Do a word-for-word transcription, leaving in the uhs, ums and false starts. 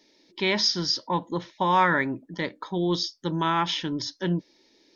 Gases of the firing that caused the Martians' invasion.